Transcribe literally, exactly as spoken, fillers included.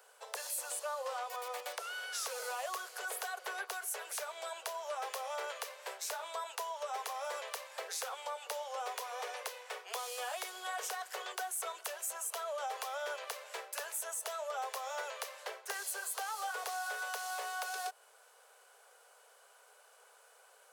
тілсіз қаламын. Шырайлы қыздарды көрсем жаман боламын, жаман боламын, жаман боламын. Маңайыңа жақындасам тілсіз қаламын, тілсіз қаламын, тілсіз қаламын.